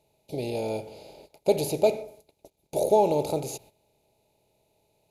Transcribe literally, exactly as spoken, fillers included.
Mais euh, en fait, je sais pas pourquoi on est en train d'essayer